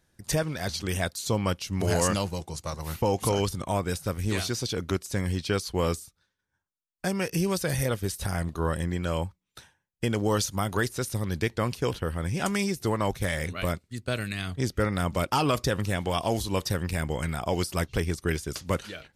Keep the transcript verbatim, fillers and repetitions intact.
Tevin actually had so much more. He has no vocals, by the way. Vocals Sorry. and all that stuff. He yeah. was just such a good singer. He just was, I mean, he was ahead of his time, girl. And, you know, in the worst, my great sister, honey, Dick Done killed her, honey. He, I mean, he's doing okay. Right. But he's better now. He's better now. But I love Tevin Campbell. I always love Tevin Campbell. And I always like play his greatest hits. But yeah.